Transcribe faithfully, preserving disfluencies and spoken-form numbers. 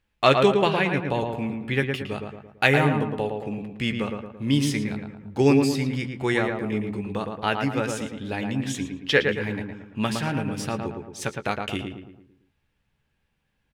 ꯑꯇꯣꯞꯄ ꯍꯥꯏꯅ ꯄꯥꯎꯈꯨꯝ ꯄꯤꯔꯛꯈꯤꯕ ꯑꯌꯥꯝꯕ ꯄꯥꯎꯈꯨꯝ ꯄꯤꯕ ꯃꯤꯁꯤꯡꯅ ꯒꯣꯟꯗꯁꯤꯡꯒꯤ ꯀꯣꯌꯥ ꯄꯨꯅꯦꯝꯒꯨꯝꯕ ꯑꯥꯗꯤꯋꯥꯁꯤ ꯂꯥꯏꯅꯤꯡꯁꯤꯡ ꯆꯠꯂꯤ ꯍꯥꯏꯅ ꯃꯁꯥꯅ ꯃꯁꯥꯕꯨ ꯁꯛꯇꯥꯛꯈꯤ꯫